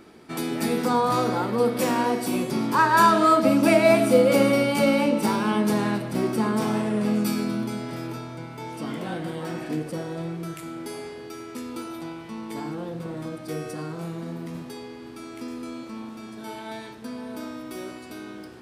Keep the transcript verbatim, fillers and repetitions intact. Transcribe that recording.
Every fall I will catch you, I will be waiting, time after time, time after time, time after time.